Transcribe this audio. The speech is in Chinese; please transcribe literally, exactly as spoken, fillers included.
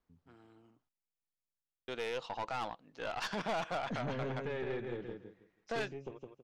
嗯，就得好好干了，你这。对对对对对。但是怎么怎么